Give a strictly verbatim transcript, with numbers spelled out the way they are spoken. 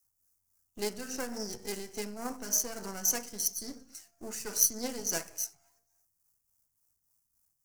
Les deux familles et les témoins passèrent dans la sacristie, où furent signés les actes.